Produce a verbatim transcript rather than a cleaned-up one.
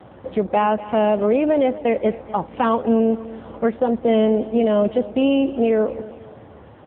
your bathtub, or even if there is a fountain or something, you know, just be near